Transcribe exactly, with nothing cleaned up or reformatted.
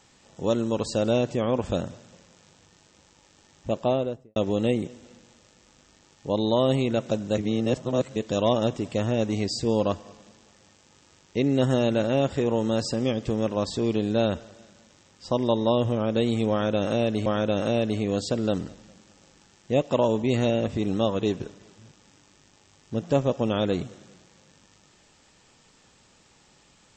والمرسلات عرفا. فقالت يا بني والله لقد ذكرك بقراءتك هذه السورة، إنها لآخر ما سمعت من رسول الله صلى الله عليه وعلى آله وعلى آله وسلم يقرأ بها في المغرب. متفق عليه.